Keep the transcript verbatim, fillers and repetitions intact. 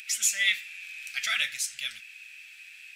Fix the save. I tried to get him.